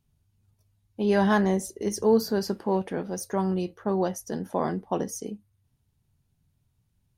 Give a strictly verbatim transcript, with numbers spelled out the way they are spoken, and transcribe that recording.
Iohannis is also a supporter of a strongly pro-Western foreign policy.